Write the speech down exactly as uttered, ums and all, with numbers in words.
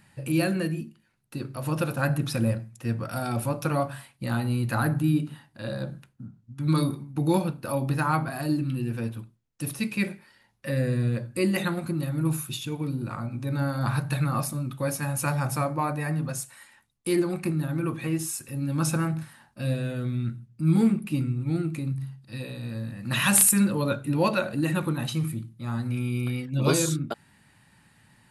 ايالنا دي تبقى فترة تعدي بسلام، تبقى فترة يعني تعدي آه، بم- بجهد او بتعب اقل من اللي فاتوا. تفتكر آه، ايه اللي احنا ممكن نعمله في الشغل عندنا؟ حتى احنا اصلا كويس، احنا سهل هنساعد بعض يعني، بس ايه اللي ممكن نعمله بحيث ان مثلا آم، ممكن ممكن آه، نحسن الوضع الوضع اللي احنا كنا عايشين فيه، يعني بص، نغير.